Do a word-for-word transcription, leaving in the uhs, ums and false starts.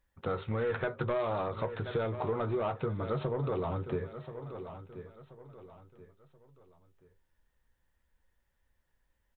انت اسمه ايه، خدت بقى خبطت فيها الكورونا دي وقعدت من المدرسة برضو ولا عملت ايه؟